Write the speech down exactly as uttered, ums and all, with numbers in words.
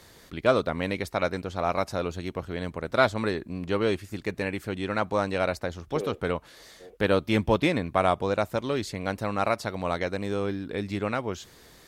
complicado. También hay que estar atentos a la racha de los equipos que vienen por detrás. Hombre, yo veo difícil que Tenerife o Girona puedan llegar hasta esos puestos, pero, pero tiempo tienen para poder hacerlo, y si enganchan una racha como la que ha tenido el, el Girona, pues